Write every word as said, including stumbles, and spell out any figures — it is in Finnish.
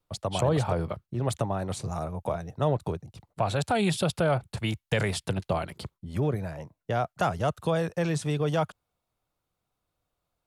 Se on ihan hyvä. Ilmasta mainosta saa koko ajan. No, mutta kuitenkin. Vaseista Instasta ja Twitteristä nyt ainakin. Juuri näin. Ja tämä on jatko edellisviikon jakso.